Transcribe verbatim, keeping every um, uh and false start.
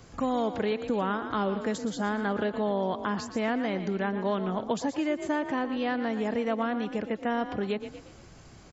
Proiektua aurkeztu zen aurreko astean Durangon. Osakidetzak abian jarri dauan ikerketa proiektu